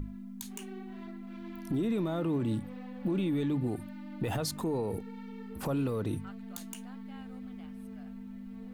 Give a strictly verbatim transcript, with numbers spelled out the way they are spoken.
Nyiri marori ɓuri welugo ɓe hasko follore.